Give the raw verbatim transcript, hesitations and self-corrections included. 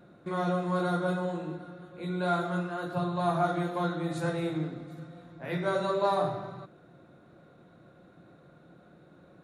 مال ولا بنون إلا من أتى الله بقلب سليم. عباد الله،